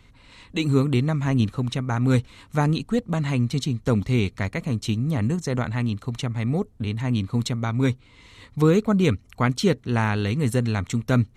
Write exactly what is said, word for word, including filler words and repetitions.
Định hướng đến năm hai nghìn không trăm ba mươi và nghị quyết ban hành chương trình tổng thể cải cách hành chính nhà nước giai đoạn hai nghìn không trăm hai mươi mốt đến hai nghìn không trăm ba mươi. Với quan điểm quán triệt là lấy người dân làm trung tâm,